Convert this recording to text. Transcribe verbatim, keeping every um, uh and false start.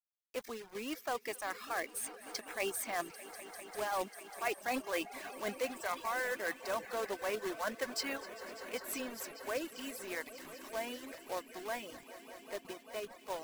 If we refocus our hearts to praise Him, well, quite frankly, when things are hard or don't go the way we want them to, it seems way easier to complain or blame than be faithful